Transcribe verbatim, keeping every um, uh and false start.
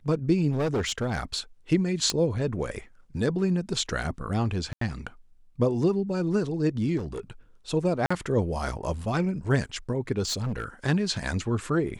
but being leather straps, he made slow headway, nibbling at the strap around his hand. But little by little it yielded, so that after a while a violent wrench broke it asunder, and his hands were free.